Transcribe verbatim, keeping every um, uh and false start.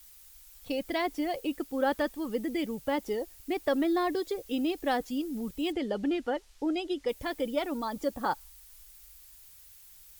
खेतरै च इक पुरातत्वविद दे रूपै च, में तमिलनाडु च इ'नें प्राचीन मूर्तियें दे लब्भने पर उ'नें गी कट्ठा करियै रोमांचत हा।